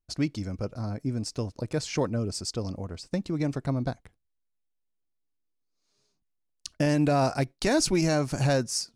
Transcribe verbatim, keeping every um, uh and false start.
last week even, but uh, even still, I guess short notice is still in order. So thank you again for coming back. And uh, I guess we have had